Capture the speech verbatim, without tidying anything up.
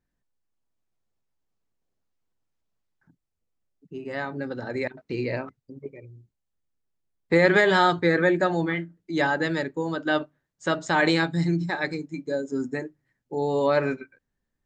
ठीक है, आपने बता दिया, ठीक है, हम नहीं करेंगे। फेयरवेल, हाँ फेयरवेल का मोमेंट याद है मेरे को, मतलब सब साड़ियां पहन के आ गई थी गर्ल्स उस दिन वो। और